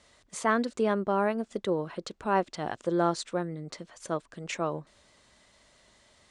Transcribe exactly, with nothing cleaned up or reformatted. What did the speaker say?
The sound of the unbarring of the door had deprived her of the last remnant of her self-control.